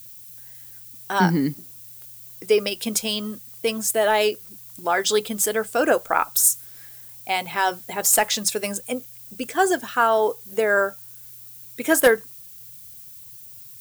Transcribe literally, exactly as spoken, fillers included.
Uh, mm-hmm. They may contain things that I largely consider photo props and have, have sections for things. And because of how they're, because they're